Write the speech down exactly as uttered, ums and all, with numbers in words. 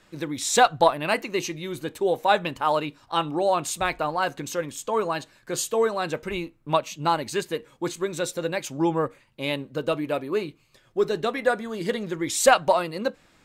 the reset button. And I think they should use the two oh five mentality on Raw and SmackDown Live concerning storylines, because storylines are pretty much non-existent, which brings us to the next rumor in the W W E. With the W W E hitting the reset button in the